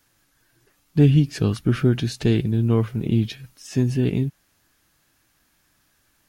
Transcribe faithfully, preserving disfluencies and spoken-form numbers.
The Hyksos preferred to stay in northern Egypt since they